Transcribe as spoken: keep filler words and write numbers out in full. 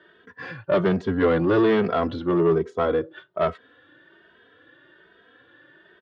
of interviewing Lillian. I'm just really, really excited. Uh,